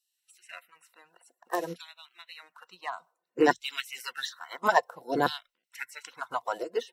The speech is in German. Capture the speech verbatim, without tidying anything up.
des Eröffnungsfilms Adam Driver und Marion Cotillard. Nach dem, was Sie so beschreiben, hat Corona tatsächlich noch eine Rolle gespielt?